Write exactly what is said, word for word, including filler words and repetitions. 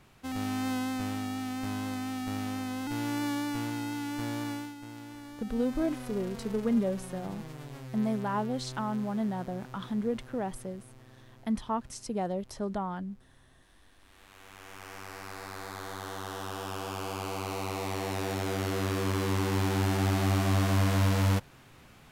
The bluebird flew to the window-sill, and they lavished on one another a hundred caresses, and talked together till dawn.